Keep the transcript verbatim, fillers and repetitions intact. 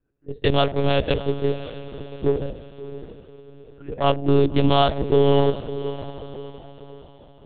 इस्तेमाल फरमाया अब जमात को